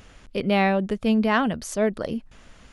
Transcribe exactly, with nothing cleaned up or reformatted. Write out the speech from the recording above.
It narrowed the thing down absurdly.